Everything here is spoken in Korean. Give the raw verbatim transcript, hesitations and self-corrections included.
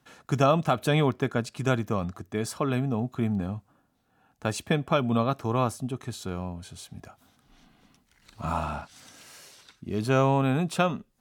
그 다음 답장이 올 때까지 기다리던 그때의 설렘이 너무 그립네요. 다시 펜팔 문화가 돌아왔으면 좋겠어요. 하셨습니다. 아, 예전에는 참